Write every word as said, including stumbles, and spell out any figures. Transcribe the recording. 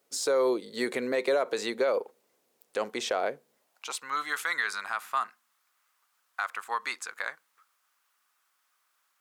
so you can make it up as you go. Don't be shy. Just move your fingers and have fun. After four beats, okay?